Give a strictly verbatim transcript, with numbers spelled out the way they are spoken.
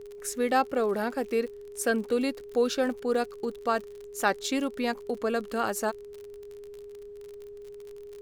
Maxvida प्रौढां खातीर संतुलित पोशण पूरक उत्पाद सातशीं रुपयांक उपलब्ध आसा?